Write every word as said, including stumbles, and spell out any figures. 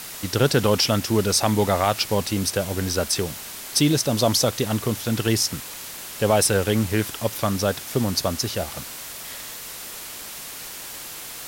Die dritte Deutschlandtour des Hamburger Radsportteams der Organisation. Ziel ist am Samstag die Ankunft in Dresden. Der Weiße Ring hilft Opfern seit fünfundzwanzig Jahren.